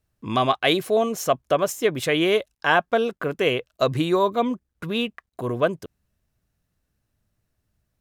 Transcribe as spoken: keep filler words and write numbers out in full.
मम ऐफोन् सप्तमस्य विषये आपल् कृते अभियोगं ट्वीट् कुर्वन्तु।